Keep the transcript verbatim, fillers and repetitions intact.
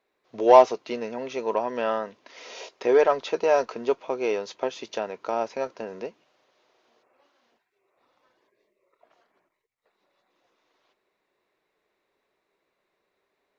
모아서 뛰는 형식으로 하면 대회랑 최대한 근접하게 연습할 수 있지 않을까 생각되는데?